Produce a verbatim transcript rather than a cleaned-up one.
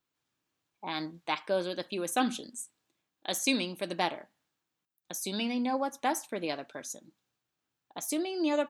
And that goes with a few assumptions. Assuming for the better. Assuming they know what's best for the other person. Assuming the other